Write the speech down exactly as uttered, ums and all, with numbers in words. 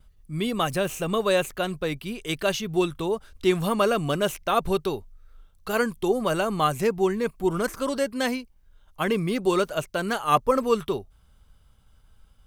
मी माझ्या समवयस्कांपैकी एकाशी बोलतो तेव्हा मला मनस्ताप होतो, कारण तो मला माझे बोलणे पूर्णच करू देत नाही आणि मी बोलत असताना आपण बोलतो.